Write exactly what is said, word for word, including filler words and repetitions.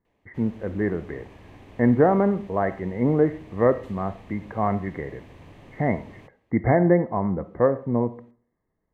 a little bit. In German, like in English, verbs must be conjugated, changed, depending on the personal